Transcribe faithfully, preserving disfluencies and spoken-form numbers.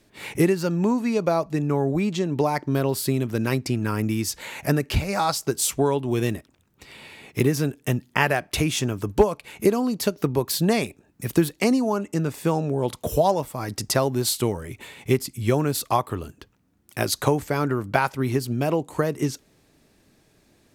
It is a movie about the Norwegian black metal scene of the nineteen nineties and the chaos that swirled within it. It isn't an adaptation of the book, it only took the book's name. If there's anyone in the film world qualified to tell this story, it's Jonas Åkerlund. As co-founder of Bathory, his metal cred is